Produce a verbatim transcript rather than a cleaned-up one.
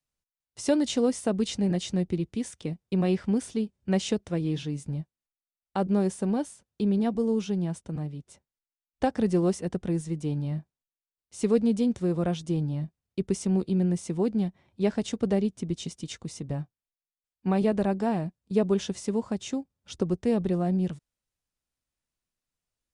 Все началось с обычной ночной переписки и моих мыслей насчет твоей жизни. Одно СМС, и меня было уже не остановить. Так родилось это произведение. Сегодня день твоего рождения, и посему именно сегодня я хочу подарить тебе частичку себя. Моя дорогая, я больше всего хочу, чтобы ты обрела мир.